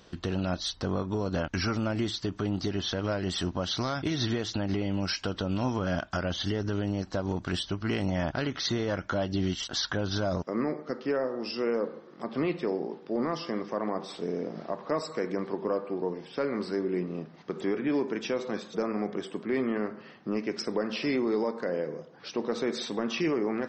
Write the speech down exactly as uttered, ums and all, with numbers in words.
две тысячи тринадцатого года журналисты поинтересовались у посла, известно ли ему что-то новое о расследовании того преступления. Алексей Аркадьевич сказал: «Ну, как я уже отметил, по нашей информации, Абхазская генпрокуратура в официальном заявлении подтвердила причастность к данному преступлению неких Сабанчиева и Лакаева. Что касается Сабанчиева, у меня,